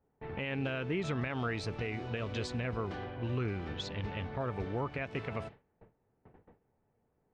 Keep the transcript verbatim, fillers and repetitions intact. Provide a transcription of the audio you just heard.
And uh, these are memories that they, they'll just never lose, and, and part of a work ethic of a